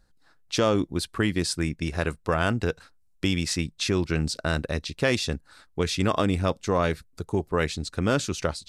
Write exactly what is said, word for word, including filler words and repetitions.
Joe was previously the head of brand at B B C Children's and Education, where she not only helped drive the corporation's commercial strategy,